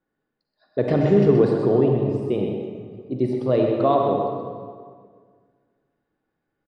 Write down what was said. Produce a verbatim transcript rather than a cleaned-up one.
The computer was going insane. It displayed gobbled.